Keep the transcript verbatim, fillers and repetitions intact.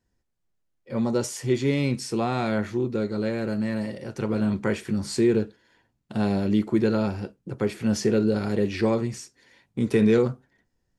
É uma das regentes lá, ajuda a galera, né, a trabalhar na parte financeira, ah, ali cuida da, da parte financeira da área de jovens, entendeu?